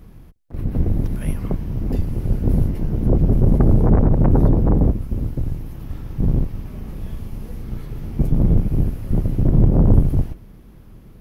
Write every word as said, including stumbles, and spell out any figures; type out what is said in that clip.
Bam.